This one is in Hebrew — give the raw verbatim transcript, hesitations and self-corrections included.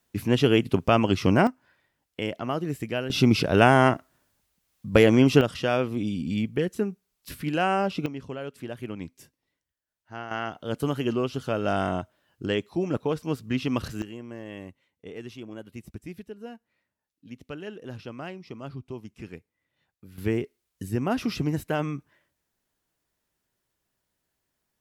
לפני שראיתי אותו בפעם הראשונה, אמרתי לסיגל שמשאלה בימים של עכשיו היא, היא בעצם תפילה שגם יכולה להיות תפילה חילונית. הרצון הכי גדול שלך ל, ליקום, לקוסמוס, בלי שמחזירים איזושהי אמונה דתית ספציפית על זה, להתפלל אל השמיים שמשהו טוב יקרה. וזה משהו שמן הסתם